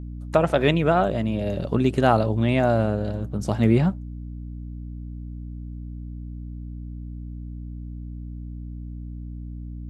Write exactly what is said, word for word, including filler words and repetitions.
تعرف اغاني بقى يعني؟ قول لي كده على اغنيه تنصحني بيها.